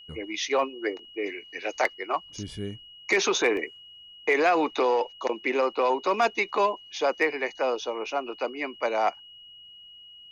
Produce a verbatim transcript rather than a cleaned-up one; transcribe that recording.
revisión de, de, del ataque, ¿no? Sí, sí. ¿Qué sucede? El auto con piloto automático, ya Tesla está desarrollando también para